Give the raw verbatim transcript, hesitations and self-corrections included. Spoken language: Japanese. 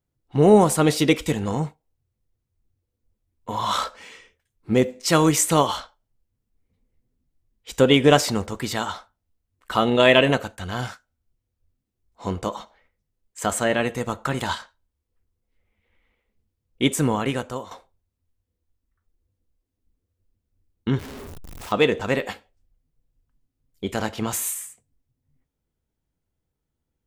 もう朝飯できてるの？ああ、めっちゃ美味しそう。一人暮らしの時じゃ考えられなかったな。ほんと、支えられてばっかりだ。いつもありがとう。うん、食べる食べる。いただきます。